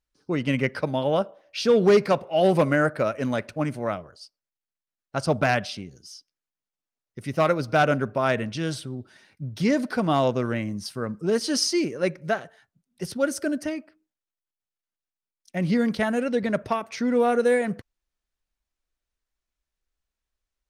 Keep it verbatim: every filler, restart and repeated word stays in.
What, are you going to get Kamala? She'll wake up all of America in like twenty-four hours. That's how bad she is. If you thought it was bad under Biden, just give Kamala the reins for him. Let's just see. Like that. It's what it's going to take. And here in Canada, they're going to pop Trudeau out of there and